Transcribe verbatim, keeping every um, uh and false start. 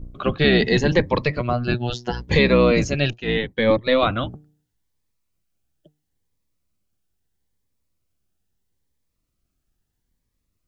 Creo que es el deporte que más le gusta, pero es en el que peor le va, ¿no?